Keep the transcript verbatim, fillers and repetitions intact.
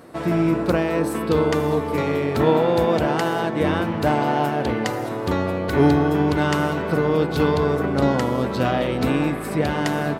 Ti presto che è ora di andare, un altro giorno già inizia